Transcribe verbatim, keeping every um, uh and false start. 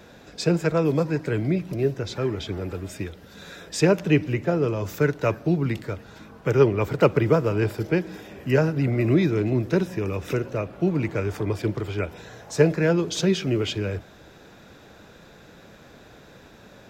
Se han cerrado más de tres mil quinientas aulas en Andalucía. Se ha triplicado la oferta pública, perdón, la oferta privada de F P y ha disminuido en un tercio la oferta pública de formación profesional. Se han creado seis universidades.